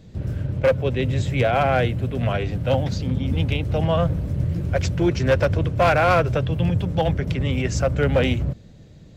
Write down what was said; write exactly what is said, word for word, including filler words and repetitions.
para poder desviar e tudo mais. Então, assim, ninguém toma atitude, né? Tá tudo parado, tá tudo muito bom, porque nem essa turma aí